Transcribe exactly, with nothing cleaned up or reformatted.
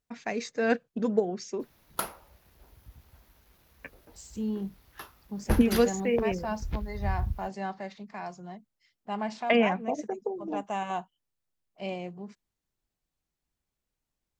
A festa do bolso. Sim, com E certeza. É muito mais você? fácil planejar, fazer uma festa em casa, né? Dá mais É, trabalho, né? Que você com tem que certeza. contratar é,